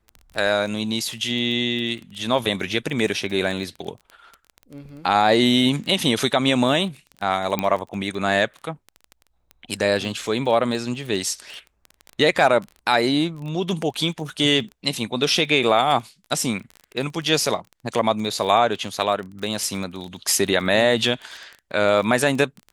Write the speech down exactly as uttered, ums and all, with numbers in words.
é, no início de, de novembro, dia primeiro eu cheguei lá em Lisboa. Uhum. Aí, enfim, eu fui com a minha mãe, a- ela morava comigo na época, e daí a gente foi embora mesmo de vez. E aí, cara, aí muda um pouquinho porque, enfim, quando eu cheguei lá, assim, eu não podia, sei lá, reclamar do meu salário, eu tinha um salário bem acima do, do que seria a média, ah, mas ainda